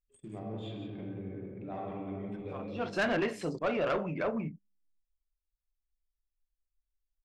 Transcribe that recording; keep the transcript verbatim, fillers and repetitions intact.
معلش اللي كان اللي عمله لامين ده. تسعتاشر سنة لسه صغير أوي أوي.